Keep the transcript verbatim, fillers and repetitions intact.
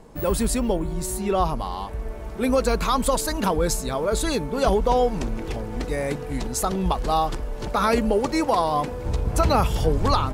有少少冇意思啦，係嘛？另外就係探索星球嘅時候咧，雖然都有好多唔同嘅原生物啦，但係冇啲話真係好難